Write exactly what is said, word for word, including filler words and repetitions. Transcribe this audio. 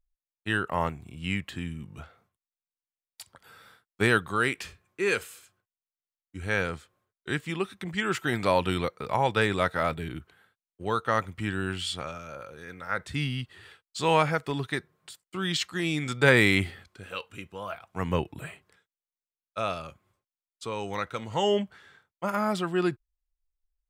here on YouTube. They are great if you have, if you look at computer screens all do all day like I do, work on computers uh, in I T, so I have to look at three screens a day to help people out remotely. Uh, so when I come home, my eyes are really